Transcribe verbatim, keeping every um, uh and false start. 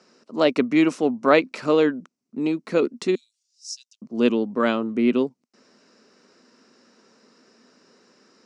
like a beautiful, bright-colored new coat, too," said the little brown beetle.